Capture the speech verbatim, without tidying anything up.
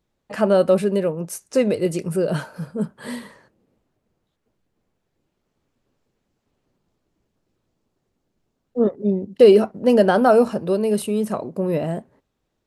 看到的都是那种最美的景色。嗯嗯，对，那个南岛有很多那个薰衣草公园。